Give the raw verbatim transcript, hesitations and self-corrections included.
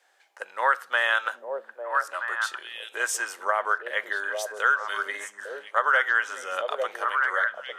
The Northman, Northman number two. This is Robert Eggers' third movie. Robert Eggers is an up-and-coming director